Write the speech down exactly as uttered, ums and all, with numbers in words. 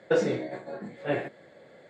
Assim, é.